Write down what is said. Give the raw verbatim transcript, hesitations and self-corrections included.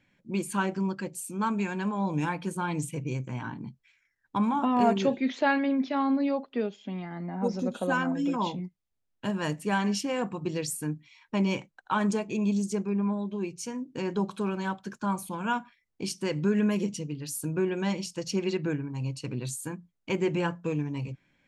bir saygınlık açısından bir önemi olmuyor. Herkes aynı seviyede yani. Ama Aa, e, çok yükselme imkanı yok diyorsun yani çok hazırlık alanı yükselme olduğu yok. için. Evet, yani şey yapabilirsin. Hani ancak İngilizce bölümü olduğu için e, doktoranı yaptıktan sonra işte bölüme geçebilirsin. Bölüme işte çeviri bölümüne geçebilirsin. Edebiyat bölümüne geçebilirsin.